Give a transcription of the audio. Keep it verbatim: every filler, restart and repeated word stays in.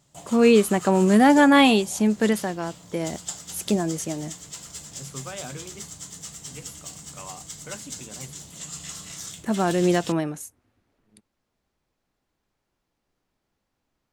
かっこいいです。なんかもう無駄がないシンプルさがあって好きなんですよね。素材アルミですですか？側プラスチックじゃないですよね。多分アルミだと思います。